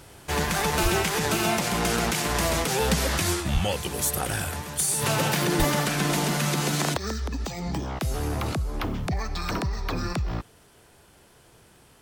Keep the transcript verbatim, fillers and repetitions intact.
Módulo Startups.